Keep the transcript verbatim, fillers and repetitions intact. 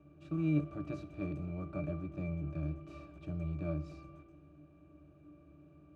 Actually participate and work on everything that Germany does.